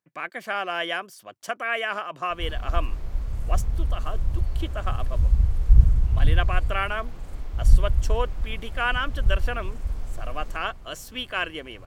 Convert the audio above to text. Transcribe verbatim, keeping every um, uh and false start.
पाकशालायां स्वच्छतायाः अभावेन अहं वस्तुतः दुःखितः अभवम्। मलिनपात्राणाम्, अस्वच्छोत्पीठिकानां च दर्शनं सर्वथा अस्वीकार्यमेव।